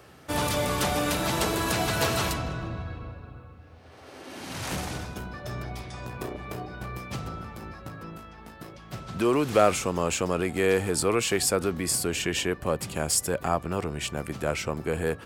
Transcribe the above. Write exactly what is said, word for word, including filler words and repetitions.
درود بر شما. شماره هزار و ششصد و بیست و شش پادکست ابنا رو میشنوید در شامگاه